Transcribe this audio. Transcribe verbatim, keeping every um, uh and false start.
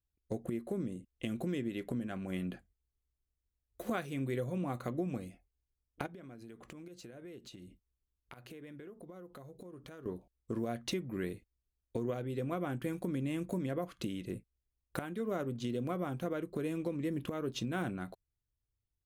okwikumi enkumi ibiri kumi na mwenda. Kuhahingwireho mwaka gumwe, Abiy amazire kutunga ekirabo eki, akebembera okubarukaho kw'orutaro rwa Tigray orwabiiremu abantu enkumi n'enkumi abahutiire kandi orwarugiiremu abantu abarikurenga omuri emitwaro kinaana